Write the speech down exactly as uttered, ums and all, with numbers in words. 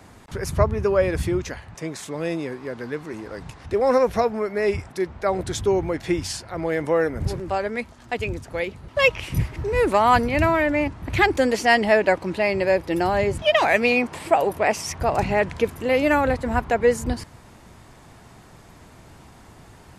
It's probably the way of the future. Things flying, your, your delivery. Like they won't have a problem with me down to disturb my peace and my environment. It wouldn't bother me. I think it's great. Like, move on, you know what I mean? I can't understand how they're complaining about the noise. You know what I mean? Progress, go ahead, give, you know, let them have their business.